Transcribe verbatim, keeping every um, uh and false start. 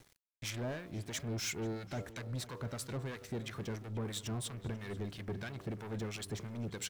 źle, jesteśmy już tak, tak blisko katastrofy, jak twierdzi chociażby Boris Johnson, premier Wielkiej Brytanii, który powiedział, że jesteśmy minutę przed